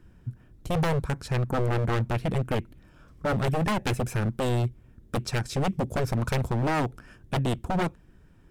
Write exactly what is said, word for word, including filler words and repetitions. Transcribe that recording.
ที่บ้านพักชานกรุงลอนดอนประเทศอังกฤษรวมอายุได้แปดสิบสามปีปิดฉากชีวิตบุคคลสำคัญของโลกอดีตผู้ว่า